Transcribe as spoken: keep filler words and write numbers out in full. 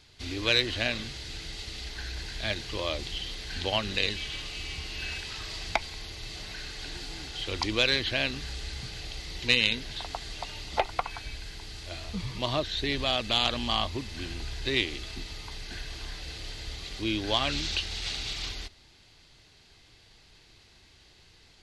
liberation and towards bondage. So liberation means uh, Mahaseva Dharma Hudvimukti. We want